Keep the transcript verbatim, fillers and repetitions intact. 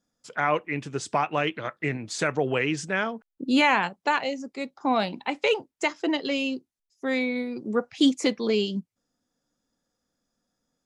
out into the spotlight in several ways now? Yeah, that is a good point. I think definitely through repeatedly